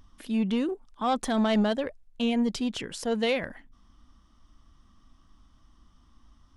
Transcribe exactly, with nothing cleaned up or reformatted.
If you do, I'll tell my mother and the teacher. So there.